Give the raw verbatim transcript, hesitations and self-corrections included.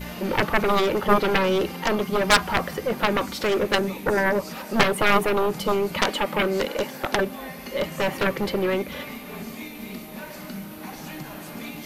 I'll probably include in my end of year wrap up if I'm up to date with them, or my series I need to catch up on if I if they're still continuing.